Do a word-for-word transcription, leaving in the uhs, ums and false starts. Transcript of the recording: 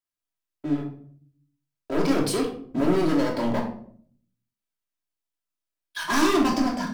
음. 어디였지? 몇 년 전에 했던 거? 아, 맞다, 맞다.